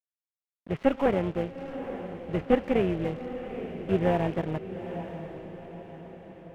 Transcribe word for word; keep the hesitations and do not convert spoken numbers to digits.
de ser coherentes, de ser creíbles y de dar alternativas.